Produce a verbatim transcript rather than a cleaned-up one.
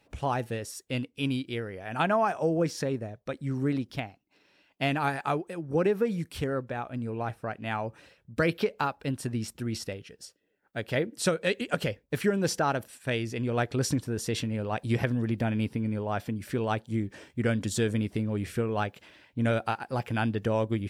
apply this in any area. And I know I always say that, but you really can. And I, I, whatever you care about in your life right now, break it up into these three stages. Okay. So, okay. If you're in the startup phase and you're like listening to the session, and you're like, you haven't really done anything in your life and you feel like you, you don't deserve anything, or you feel like, you know, uh, like an underdog, or you,